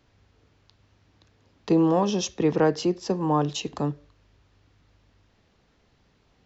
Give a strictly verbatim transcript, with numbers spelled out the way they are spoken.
ты можешь превратиться в мальчика